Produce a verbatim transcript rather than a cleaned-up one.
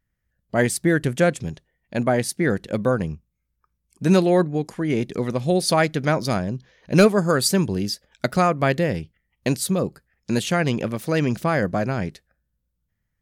by a spirit of judgment, and by a spirit of burning. Then the Lord will create over the whole site of Mount Zion, and over her assemblies, a cloud by day, and smoke, and the shining of a flaming fire by night.